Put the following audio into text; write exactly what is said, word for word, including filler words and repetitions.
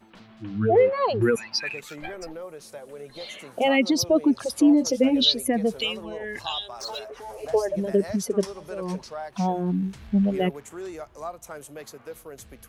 Really, Very nice. Really excited. Okay, so you're going to notice that when it gets to and I just spoke with Christina today. She said that they were going to record another piece of the puzzle um, in the next. Which really a lot of times makes a difference between